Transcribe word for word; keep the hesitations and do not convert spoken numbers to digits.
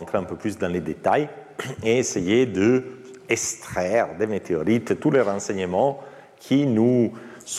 rentrer un peu plus dans les détails et essayer d'extraire des météorites tous les renseignements qui nous